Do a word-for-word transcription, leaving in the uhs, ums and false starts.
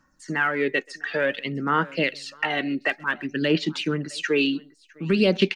scenario that's occurred in the market um, that might be related to your industry, re-educate